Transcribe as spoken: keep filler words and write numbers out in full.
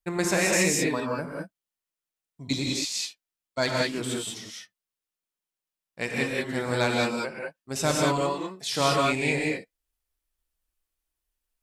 Mesela en sevdiğim anime Bleach. Belki biliyorsunuzdur. Evet, en büyük animelerden biri. Mesela ben onun şu an yeni